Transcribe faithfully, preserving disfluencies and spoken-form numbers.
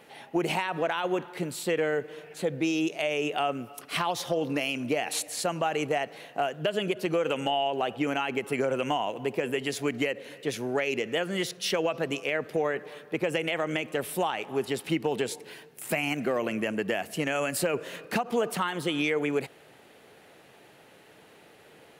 would have what I would consider to be a um, household name guest, somebody that uh, doesn't get to go to the mall like you and I get to go to the mall, because they just would get just raided. They doesn't just show up at the airport because they never make their flight with just people just fangirling them to death, you know? And so a couple of times a year we would